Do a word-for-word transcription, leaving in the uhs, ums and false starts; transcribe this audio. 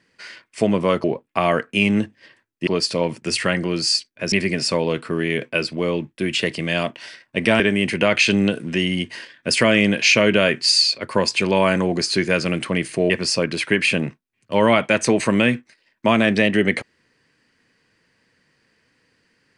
former vocal, are in the list of The Stranglers, has a significant solo career as well. Do check him out. Again, in the introduction, the Australian show dates across July and August two thousand twenty-four, episode description. All right, that's all from me. My name's Andrew McCall.